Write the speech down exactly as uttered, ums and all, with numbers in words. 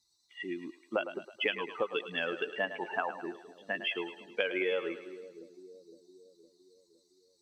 to let the general public know that dental health is essential very early.